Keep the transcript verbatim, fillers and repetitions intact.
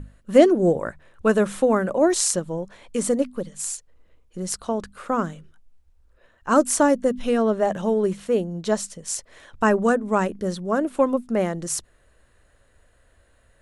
Then war, whether foreign or civil, is iniquitous. It is called crime. Outside the pale of that holy thing, justice, by what right does one form of man display